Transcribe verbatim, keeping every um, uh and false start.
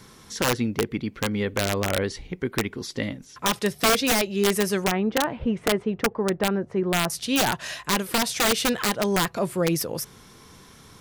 criticising Deputy Premier Barilaro's hypocritical stance. After thirty-eight years as a ranger, he says he took a redundancy last year out of frustration at a lack of resource.